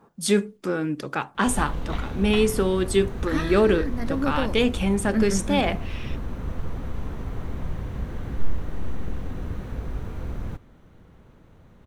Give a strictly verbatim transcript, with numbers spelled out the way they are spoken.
じゅっぷんとか朝とか瞑想じゅっぷんああ、夜なとるほど。かで検うん索しうんうん。て、